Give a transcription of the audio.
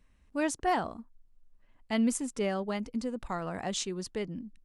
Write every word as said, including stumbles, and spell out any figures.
"Where's Belle?" And Missus Dale went into the parlour as she was bidden.